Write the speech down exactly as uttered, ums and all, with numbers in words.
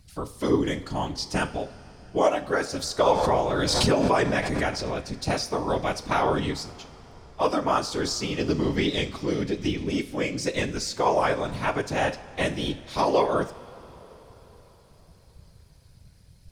For food in Kong's temple, one aggressive Skullcrawler is killed by Mechagodzilla to test the robot's power usage. Other monsters seen in the movie include the Leafwings in the Skull Island habitat and the Hollow Earth